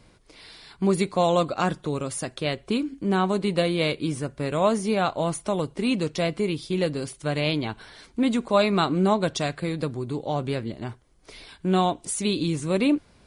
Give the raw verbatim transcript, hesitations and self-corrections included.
Muzikolog Arturo Sacchetti navodi da je iza Perozija ostalo tri do četiri hiljade ostvarenja, među kojima mnoga čekaju da budu objavljena. No, svi izvori